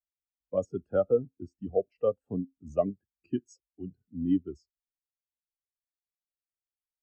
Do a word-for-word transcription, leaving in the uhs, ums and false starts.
Basseterre ist die Hauptstadt von Sankt Kitts und Nevis.